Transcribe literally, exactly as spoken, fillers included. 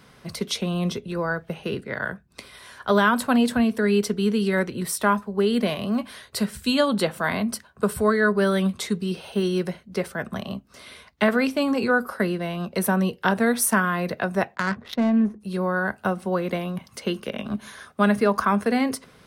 to change your behavior. Allow twenty twenty-three to be the year that you stop waiting to feel different before you're willing to behave differently. Everything that you're craving is on the other side of the actions you're avoiding taking. Want to feel confident?